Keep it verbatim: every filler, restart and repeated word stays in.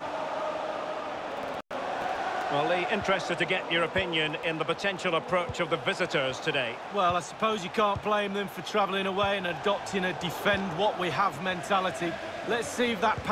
Well, Lee, interested to get your opinion in the potential approach of the visitors today. Well, I suppose you can't blame them for travelling away and adopting a defend-what-we-have mentality. Let's see if that